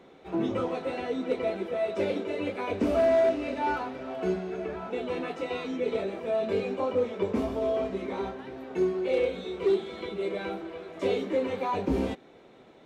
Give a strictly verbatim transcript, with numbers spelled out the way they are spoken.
Mi no wa te ite ka ni fe che ite ne ka jo nega. Ne nya na che ibe yele fe ni ngodo ibo ko nega. Ei ei nega che ite ne ka jo.